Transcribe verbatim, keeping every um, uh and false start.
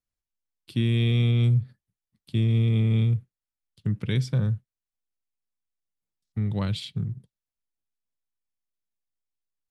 ¿Qué, qué, qué empresa? En Washington.